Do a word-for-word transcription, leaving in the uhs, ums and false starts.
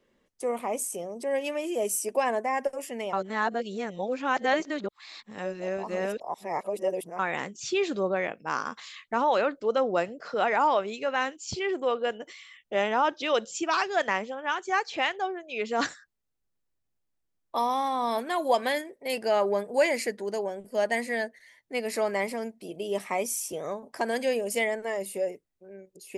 就是还行，就是因为也习惯了，大家都是那样。当然七十多个人吧，然后我又是读的文科，然后我们一个班七十多个人，然后只有七八个男生，然后其他全都是女生。哦，那我们那个文，我也是读的文科，但是那个时候男生比例还行，可能就有些人在学，嗯，学